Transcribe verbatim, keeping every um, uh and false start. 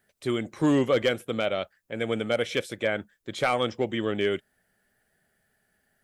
to improve against the meta. And then when the meta shifts again, the challenge will be renewed.